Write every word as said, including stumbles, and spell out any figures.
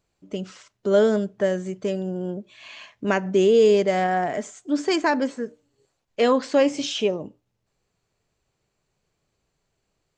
tem plantas e tem madeira. Não sei, sabe? Eu sou esse estilo.